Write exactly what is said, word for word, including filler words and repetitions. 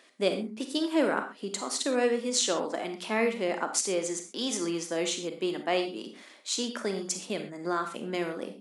Then, picking her up, he tossed her over his shoulder and carried her upstairs as easily as though she had been a baby, she clinging to him and laughing merrily.